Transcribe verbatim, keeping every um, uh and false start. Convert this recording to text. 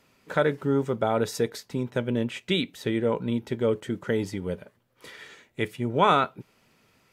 cut a groove about a sixteenth of an inch deep, so you don't need to go too crazy with it. If you want,